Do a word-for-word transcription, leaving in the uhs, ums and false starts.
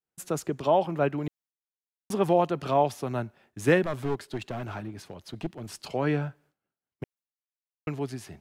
das gebrauchen, weil du nicht unsere Worte brauchst, sondern selber wirkst durch dein heiliges Wort. So gib uns Treue, wo sie sind.